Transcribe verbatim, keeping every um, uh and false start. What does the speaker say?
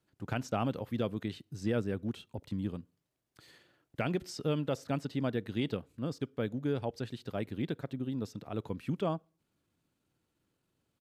Du kannst damit auch wieder wirklich sehr, sehr gut optimieren. Dann gibt es ähm, das ganze Thema der Geräte. Ne? Es gibt bei Google hauptsächlich drei Gerätekategorien. Das sind alle Computer,